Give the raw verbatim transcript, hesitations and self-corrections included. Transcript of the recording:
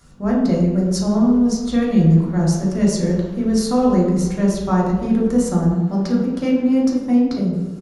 One day, when Solomon was journeying across the desert, he was sorely distressed by the heat of the sun, until he came near to fainting.